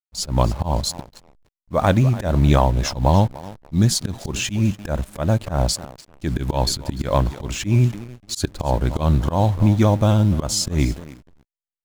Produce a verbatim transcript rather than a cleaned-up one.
آسمان هاست و علی در میان شما مثل خورشید در فلک است که به واسطه آن خورشید ستارگان راه می‌یابند و سیر